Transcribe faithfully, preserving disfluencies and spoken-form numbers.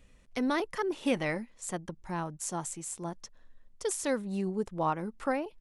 "Am I come hither," said the proud saucy slut, "to serve you with water, pray?"